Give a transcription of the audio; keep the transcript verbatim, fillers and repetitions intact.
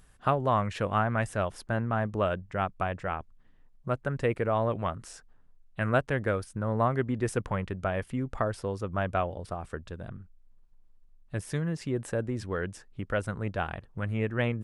How long shall I myself spend my blood drop by drop? Let them take it all at once, and let their ghosts no longer be disappointed by a few parcels of my bowels offered to them." As soon as he had said these words, he presently died, when he had reigned